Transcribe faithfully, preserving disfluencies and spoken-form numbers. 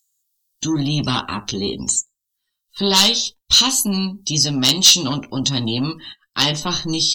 du lieber ablehnst. Vielleicht passen diese Menschen und Unternehmen einfach nicht